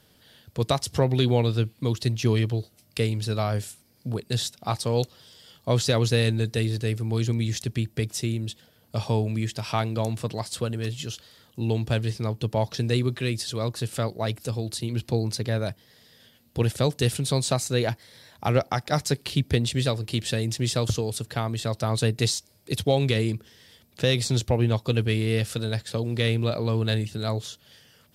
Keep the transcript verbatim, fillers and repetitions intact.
But that's probably one of the most enjoyable games that I've witnessed at all. Obviously, I was there in the days of David Moyes when we used to beat big teams at home. We used to hang on for the last twenty minutes, just lump everything out the box. And they were great as well because it felt like the whole team was pulling together. But it felt different on Saturday. I, I, I had to keep pinching myself and keep saying to myself, sort of calm myself down, say, this, it's one game. Ferguson's probably not going to be here for the next home game, let alone anything else.